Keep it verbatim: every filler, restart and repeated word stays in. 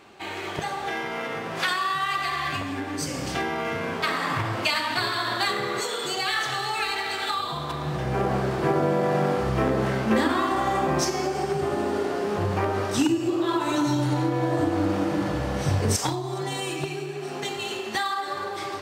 It's all